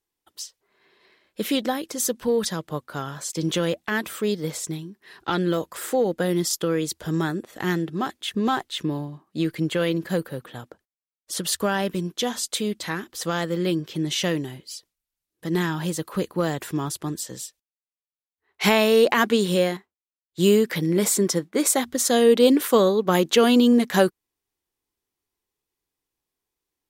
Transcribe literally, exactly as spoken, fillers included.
If you'd like to support our podcast, enjoy ad-free listening, unlock four bonus stories per month, and much, much more, you can join Coco Club. Subscribe in just two taps via the link in the show notes. But now here's a quick word from our sponsors. Hey, Abby here. You can listen to this episode in full by joining the Coco